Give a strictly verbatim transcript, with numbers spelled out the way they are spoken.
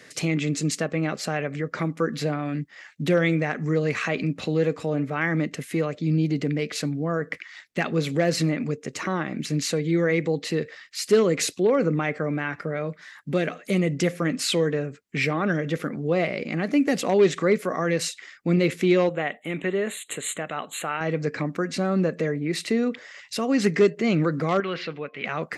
tangents and stepping outside of your comfort zone during that really heightened political environment to feel like you needed to make some work that was resonant with the times. And so you were able to still explore the micro macro, but in a different sort of genre, a different way. And I think that's always great for artists when they feel that impetus to step outside of the comfort zone that they're used to. It's always a good thing, regardless of what the outcome